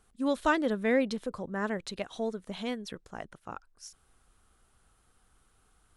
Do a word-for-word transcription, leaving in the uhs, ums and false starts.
"You will find it a very difficult matter to get hold of the hens," replied the fox.